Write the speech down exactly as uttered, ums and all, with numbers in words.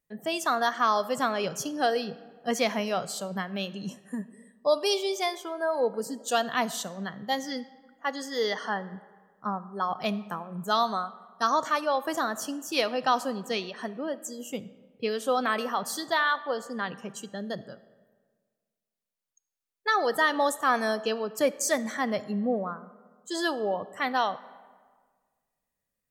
非常的好，非常的有亲和力，而且很有熟男魅力。我必须先说呢，我不是专爱熟男，但是他就是很嗯老 N 导，你知道吗？然后他又非常的亲切，会告诉你这里很多的资讯，比如说哪里好吃的啊，或者是哪里可以去等等的。那我在 Mostar 呢，给我最震撼的一幕啊，就是我看到